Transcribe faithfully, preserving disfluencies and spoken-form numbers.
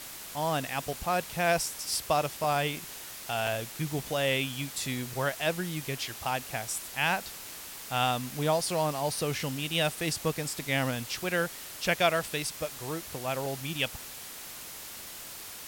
on Apple Podcasts, Spotify, uh, Google Play, YouTube, wherever you get your podcasts at. Um, we also on all social media, Facebook, Instagram, and Twitter. Check out our Facebook group, The Lateral Media